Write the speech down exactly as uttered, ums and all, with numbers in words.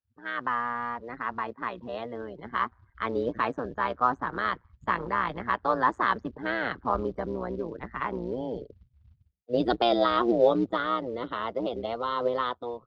ห้าบาทนะคะใบไผ่แท้เลยนะคะอันนี้ใครสนใจก็สามารถสั่งได้นะคะต้นละสามสิบห้าพอมีจำนวนอยู่นะคะอันนี้นี่จะเป็นลาหูอมจันทร์นะคะจะเห็นได้ว่าเวลาโต